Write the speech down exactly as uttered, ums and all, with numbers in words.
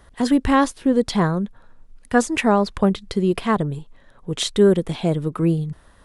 As we passed through the town, Cousin Charles pointed to the academy, which stood at the head of a green.